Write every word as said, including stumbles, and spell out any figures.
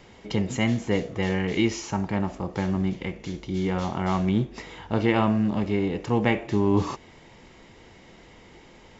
can sense that there is some kind of a paranormal activity uh, around me. Okay um okay throwback to